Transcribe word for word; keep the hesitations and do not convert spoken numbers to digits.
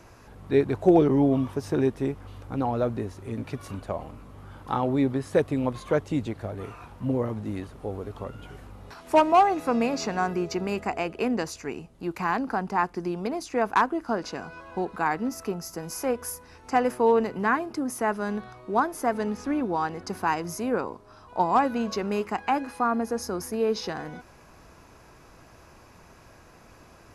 the, the cold room facility and all of this in Kitson Town. And we'll be setting up strategically more of these over the country. For more information on the Jamaica egg industry, you can contact the Ministry of Agriculture, Hope Gardens, Kingston six, telephone nine two seven, one seven three one to five zero, or the Jamaica Egg Farmers Association,